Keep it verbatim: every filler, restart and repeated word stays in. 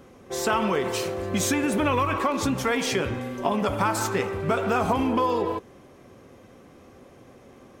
Sandwich. You see, there's been a lot of concentration on the pasty, but the humble